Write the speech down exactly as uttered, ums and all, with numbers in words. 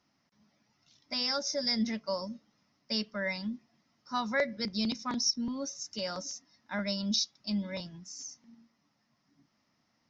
Tail cylindrical, tapering, covered with uniform smooth scales arranged in rings.